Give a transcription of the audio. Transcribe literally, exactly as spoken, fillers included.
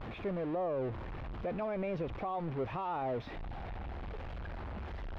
extremely low. That normally means there's problems with hives.